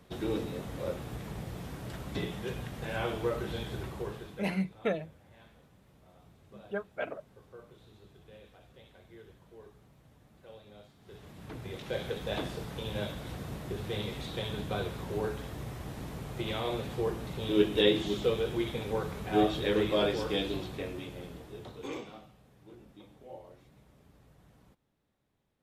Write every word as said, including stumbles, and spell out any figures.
doing it, but it, and I would represent to the court this time. uh, but yep, for purposes of the day, if I think I hear the court telling us that the effect of that subpoena is being extended by the court beyond the fourteenth, do a date so that we can work out which everybody's schedules can be handled. But it's not, wouldn't be quashed.